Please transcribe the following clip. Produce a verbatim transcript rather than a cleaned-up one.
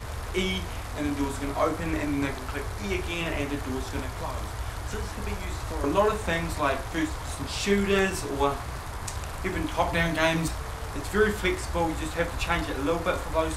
E, and the door's going to open, and then they can click E again, and the door's going to close. So this can be used for a lot of things like first-person shooters or even top-down games. It's very flexible. You just have to change it a little bit for those